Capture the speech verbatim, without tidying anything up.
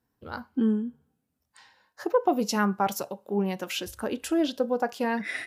Mm. Chyba powiedziałam bardzo ogólnie to wszystko i czuję, że to było takie